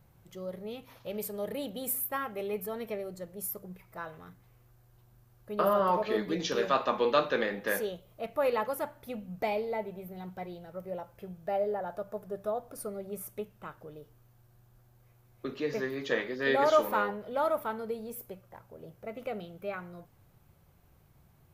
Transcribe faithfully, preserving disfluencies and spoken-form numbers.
giorni e mi sono rivista delle zone che avevo già visto con più calma. Quindi ah, ok, quindi ce l'hai fatta abbondantemente. Sì, e poi la cosa più bella di Disneyland Parima, proprio la più bella, la top of the top, sono gli spettacoli. Che, se, cioè, che, se, loro, che sono? Fan, loro fanno degli spettacoli, praticamente hanno